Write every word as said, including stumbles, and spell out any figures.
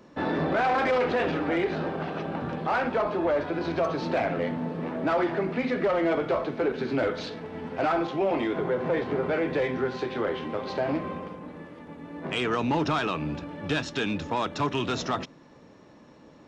May I have your attention, please? I'm Doctor West, but this is Doctor Stanley. Now, we've completed going over Doctor Phillips's notes, and I must warn you that we're faced with a very dangerous situation. Doctor Stanley? A remote island destined for total destruction.